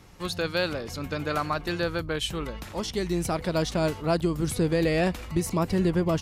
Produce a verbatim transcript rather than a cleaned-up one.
Vürstewelle, suntem de la Matilde Weber Schule. Hoş geldiniz arkadaşlar Radyo Vürstewelle'ye. Biz Matilde Weber